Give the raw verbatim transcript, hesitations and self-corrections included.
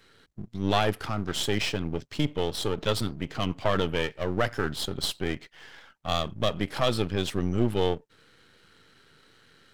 live conversation with people, so it doesn't become part of a, a record, so to speak. Uh, but because of his removal